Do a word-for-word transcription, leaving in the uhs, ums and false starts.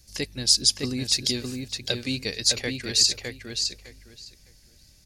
Thickness is believed to give a biga its characteristic.